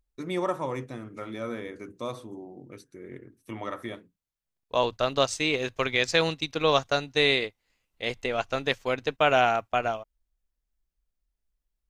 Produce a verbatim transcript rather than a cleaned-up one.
Es mi obra favorita en realidad de, de toda su este, filmografía. Wow, tanto así, es porque ese es un título bastante, este, bastante fuerte para, para